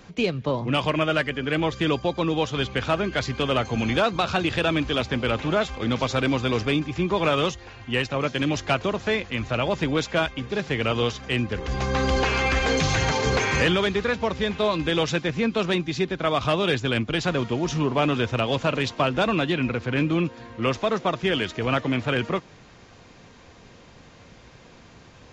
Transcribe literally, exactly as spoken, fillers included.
Tiempo. Una jornada en la que tendremos cielo poco nuboso despejado en casi toda la comunidad. Bajan ligeramente las temperaturas. Hoy no pasaremos de los veinticinco grados y a esta hora tenemos catorce en Zaragoza y Huesca y trece grados en Teruel. El noventa y tres por ciento de los setecientos veintisiete trabajadores de la empresa de autobuses urbanos de Zaragoza respaldaron ayer en referéndum los paros parciales que van a comenzar el próximo